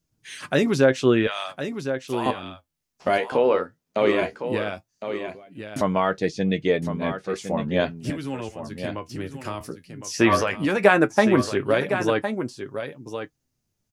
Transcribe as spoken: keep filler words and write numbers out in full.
I think it was actually. Uh, I think it was actually. Uh, right, Kohler. Oh yeah, Kohler. Yeah. Oh yeah, yeah. From Marte Syndicated, from Marte first form. Yeah, he was one of the ones who came up to me at the conference. So he was like, "You're the guy in the penguin suit, right?" I was like, "Penguin suit, right?" I was like,